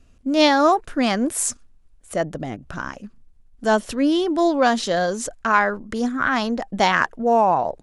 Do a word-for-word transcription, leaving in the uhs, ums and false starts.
"No, Prince," said the magpie. "The three bulrushes are behind that wall."